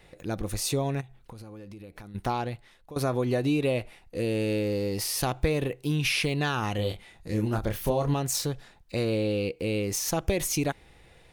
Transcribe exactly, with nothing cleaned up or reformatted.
la professione, cosa voglia dire cantare, cosa voglia dire eh, saper inscenare eh, una performance e, e sapersi ra-